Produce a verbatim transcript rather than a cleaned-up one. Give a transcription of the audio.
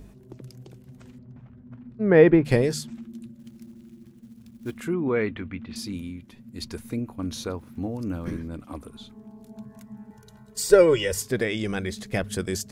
Maybe case. The true way to be deceived is to think oneself more knowing than others. So yesterday you managed to capture this